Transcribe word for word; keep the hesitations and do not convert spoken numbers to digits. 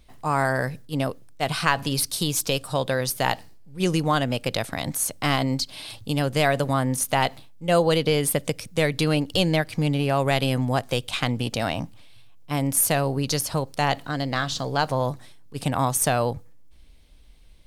are, you know, that have these key stakeholders that really want to make a difference. And, you know, they're the ones that know what it is that the, they're doing in their community already and what they can be doing. And so we just hope that on a national level, we can also